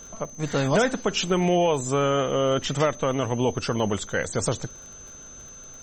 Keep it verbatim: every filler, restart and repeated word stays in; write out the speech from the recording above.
Вітаю вас. Давайте почнемо з четвертого енергоблоку Чорнобильської АЕС. Я все ж таки